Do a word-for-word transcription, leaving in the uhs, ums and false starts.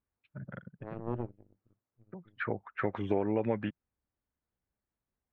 Var var öyle bir durum. Evet, Çok evet. çok çok zorlama bir